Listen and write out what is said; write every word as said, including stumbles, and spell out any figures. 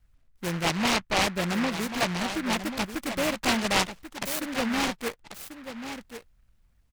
எங்க அம்மா அப்பா தினமும் வீட்டுல மாத்தி மாத்தி கத்திக்கிட்டே இருக்காங்கடா. அசிங்கமா இருக்கு அசிங்கமா இருக்கு